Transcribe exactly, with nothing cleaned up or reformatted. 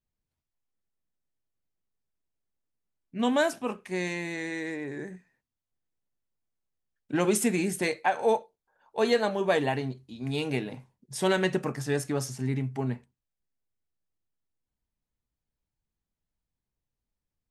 No más porque lo viste y dijiste, "Ah, oh, hoy anda muy bailarín y ñénguele", solamente porque sabías que ibas a salir impune.